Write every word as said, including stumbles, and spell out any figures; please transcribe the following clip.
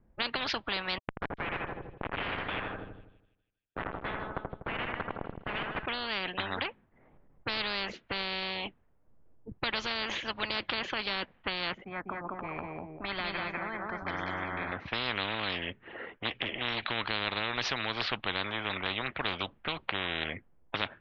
Ven como suplemento. Del nombre, pero este, pero se, se suponía que eso ya te hacía como que milagros, ¿no? Entonces, ah, sí, ¿no? Y, y, y, y como que agarraron ese modus operandi donde hay un producto que, o sea,